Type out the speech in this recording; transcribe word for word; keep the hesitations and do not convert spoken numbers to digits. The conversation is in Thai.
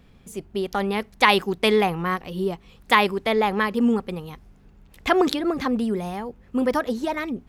สิบปีตอนนี้ใจกูเต้นแรงมากไอ้เหี้ยใจกูเต้นแรงมากที่มึงเป็นอย่างเงี้ยถ้ามึงคิดว่ามึงทำดีอยู่แล้วมึงไปโทษไอ้เหี้ยนั่น